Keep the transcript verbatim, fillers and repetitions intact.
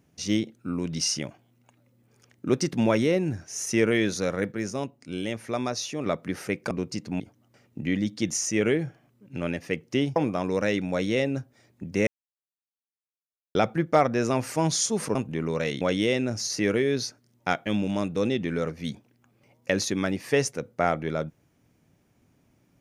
J'ai l'audition. L'otite moyenne séreuse représente l'inflammation la plus fréquente d'otite moyenne. Du liquide séreux non infecté dans l'oreille moyenne. La plupart des enfants souffrent de l'oreille moyenne séreuse à un moment donné de leur vie. Elle se manifeste par de la